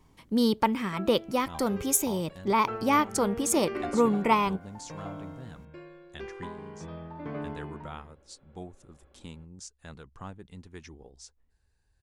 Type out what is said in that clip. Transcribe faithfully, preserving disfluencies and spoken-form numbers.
มีปัญหาเด็กยากจนพิเศษและยากจนพิเศษรุนแรงboth of the kings and of private individuals.